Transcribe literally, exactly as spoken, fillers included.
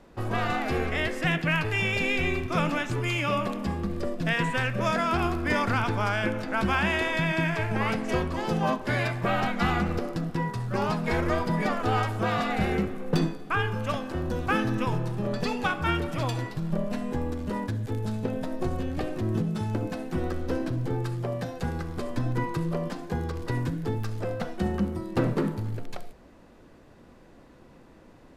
Ese platico no es mío, es el propio Rafael, Rafael. Pancho tuvo que pagar lo que rompió Rafael. Pancho, Pancho, chumba Pancho.